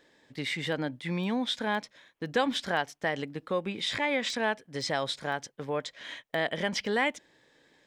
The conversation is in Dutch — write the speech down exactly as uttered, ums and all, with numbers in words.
De Suzanne Dumillonstraat, de Damstraat, tijdelijk de Kobi Scheierstraat, de Zijlstraat wordt uh, Renske Leijt.